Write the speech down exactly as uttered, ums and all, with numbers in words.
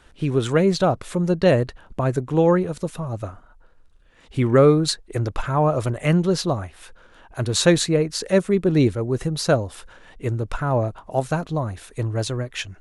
he was raised up from the dead by the glory of the Father. He rose in the power of an endless life and associates every believer with himself in the power of that life in resurrection.